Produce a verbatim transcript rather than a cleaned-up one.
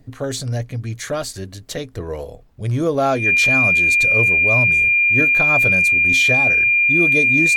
a person that can be trusted to take the role. When you allow your challenges to overwhelm you, your confidence will be shattered. You will get used